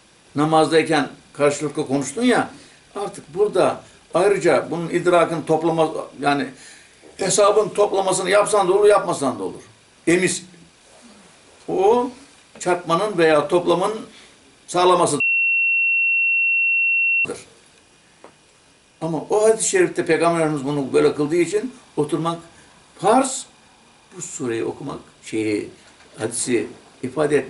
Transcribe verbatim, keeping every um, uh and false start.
namazdayken karşılıklı konuştun ya, artık burada ayrıca bunun idrakını toplama, yani hesabın toplamasını yapsan da olur, yapmasan da olur. Emis. O çarpmanın veya toplamanın sağlamasıdır. Ama o hadis-i şerifte Peygamberimiz bunu böyle kıldığı için oturmak farz, bu sureyi okumak, şeyi, hadisi ifade etmek